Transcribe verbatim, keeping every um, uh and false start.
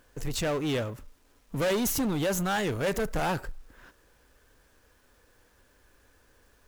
— отвечал Иов. «Воистину, я знаю, это так».